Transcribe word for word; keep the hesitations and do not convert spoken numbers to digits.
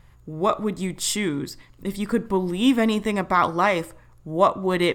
what would you choose? If you could believe anything about life, what would it